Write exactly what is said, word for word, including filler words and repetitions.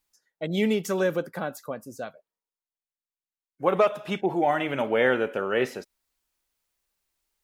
and you need to live with the consequences of it. What about the people who aren't even aware that they're racist?